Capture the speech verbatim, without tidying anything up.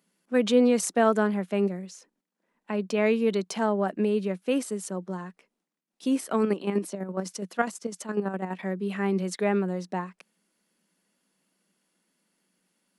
Virginia spelled on her fingers. I dare you to tell what made your faces so black. Keith's only answer was to thrust his tongue out at her behind his grandmother's back.